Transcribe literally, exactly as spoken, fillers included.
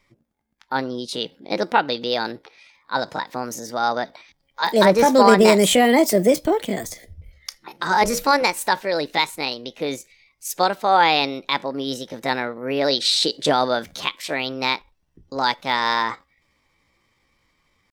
on YouTube. It'll probably be on other platforms as well, but I, It'll I just probably be that, in the show notes of this podcast. I just find that stuff really fascinating because Spotify and Apple Music have done a really shit job of capturing that, like, uh,